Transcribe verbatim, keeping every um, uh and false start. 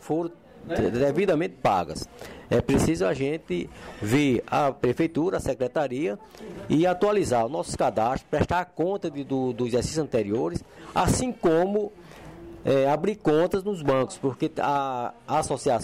for devidamente pagas. É preciso a gente ver a prefeitura, a secretaria e atualizar os nossos cadastros, prestar conta de, do, dos exercícios anteriores, assim como é, abrir contas nos bancos, porque a, a associação